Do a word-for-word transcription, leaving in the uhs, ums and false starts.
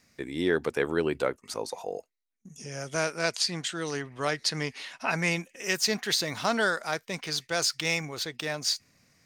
of the year, but they've really dug themselves a hole. Yeah, that that seems really right to me. I mean, it's interesting. Hunter, I think his best game was against